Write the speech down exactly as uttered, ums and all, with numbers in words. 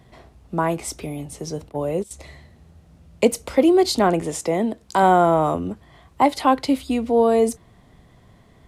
my experiences with boys, it's pretty much non-existent. Um, I've talked to a few boys.